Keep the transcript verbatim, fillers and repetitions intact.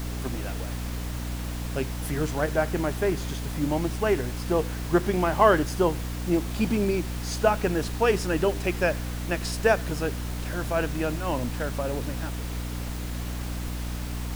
for me that way. Like, fear's right back in my face just a few moments later. It's still gripping my heart. It's still, you know, keeping me stuck in this place, and I don't take that next step because I'm terrified of the unknown. I'm terrified of what may happen.